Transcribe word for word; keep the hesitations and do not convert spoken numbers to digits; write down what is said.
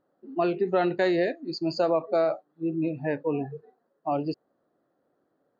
Multi brand का ही है, इसमें सब आपका है फुल है। और जिस